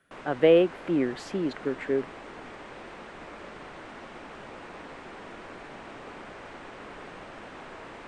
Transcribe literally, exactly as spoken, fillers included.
A vague fear seized Gertrude.